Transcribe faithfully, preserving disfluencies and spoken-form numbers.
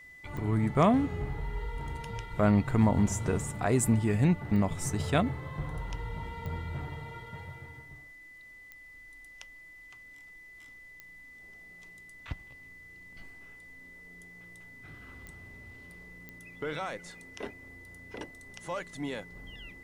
rüber. Dann können wir uns das Eisen hier hinten noch sichern. Bereit. Folgt mir.